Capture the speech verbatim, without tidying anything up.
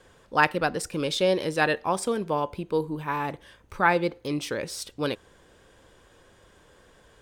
like about this commission is that it also involved people who had private interest when it